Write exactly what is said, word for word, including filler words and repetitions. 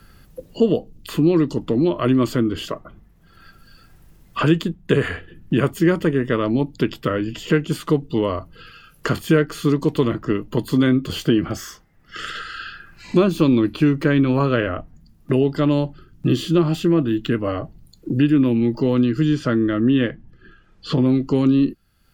ほぼ積もることもありませんでした。張り切って八ヶ岳から持ってきた雪かきスコップは活躍することなく没年としています。マンションのきゅうかいの我が家、廊下の西の端まで行けば、ビルの向こうに富士山が見え、その向こうに